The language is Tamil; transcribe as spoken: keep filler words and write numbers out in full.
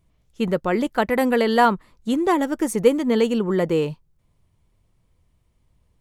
இந்த பள்ளிக் கட்டடங்களெல்லாம் இந்த அளவுக்கு சிதைந்த நிலையில் உள்ளதே